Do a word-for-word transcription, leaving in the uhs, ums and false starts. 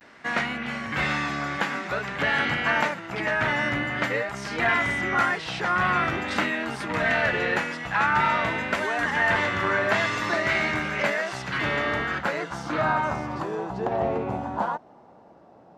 But then again, it's just my charm to sweat it out when everything is cool. It's just today.